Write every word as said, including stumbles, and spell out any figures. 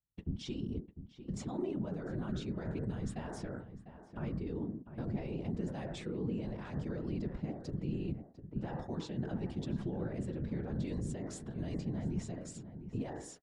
G. Tell me whether or not you recognize that, sir. I do. Okay, and does that truly and accurately depict the that portion of the kitchen floor as it appeared on June sixth, nineteen ninety-six? Yes.